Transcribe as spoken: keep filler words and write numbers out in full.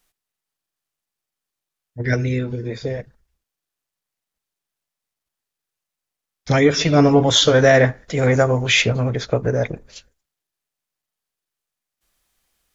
Gallipoli, sì. No, io il film non lo posso vedere, dico la verità proprio uscito, non riesco a vederlo.